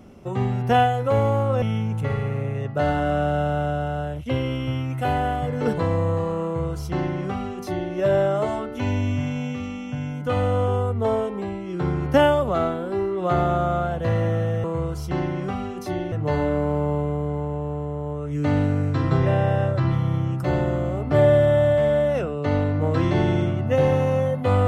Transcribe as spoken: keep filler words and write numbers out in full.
歌声聞けば光る星打ち合うき共に歌わん我星打ちも夕闇込め思い出の